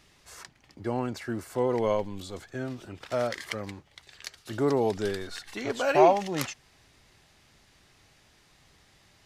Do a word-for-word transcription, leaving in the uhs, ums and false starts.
going through photo albums of him and Pat from the good old days. Do you, That's buddy? Probably